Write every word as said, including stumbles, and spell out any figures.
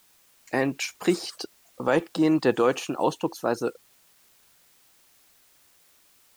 Er entspricht weitgehend der deutschen Ausdrucksweise